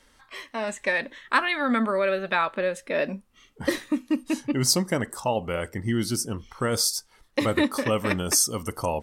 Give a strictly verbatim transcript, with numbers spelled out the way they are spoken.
That was good. I don't even remember what it was about, but it was good. It was some kind of callback, and he was just impressed by the cleverness of the call.